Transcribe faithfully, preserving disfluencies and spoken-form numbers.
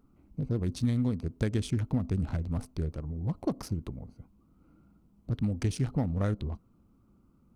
例えばいちねんごに絶対月収ひゃくまん手に入りますって言われたらもうワクワクすると思うんですよ。だってもう月収ひゃくまんもらえると